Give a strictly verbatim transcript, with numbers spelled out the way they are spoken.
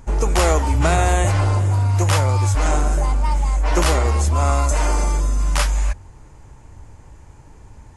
The world be mine, the world is mine, the world is mine.